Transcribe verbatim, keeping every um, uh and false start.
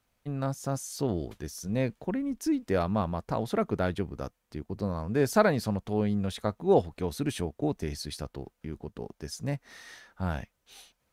なさそうですね。これについては、まあまたおそらく大丈夫だっていうことなので、さらにその党員の資格を補強する証拠を提出したということですね。はい。